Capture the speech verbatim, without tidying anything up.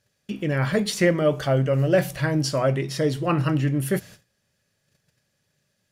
in our H T M L code on the left hand side it says one hundred fifty.